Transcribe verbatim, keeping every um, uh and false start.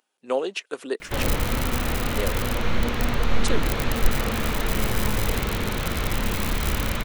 Knowledge of literature. Nil. two.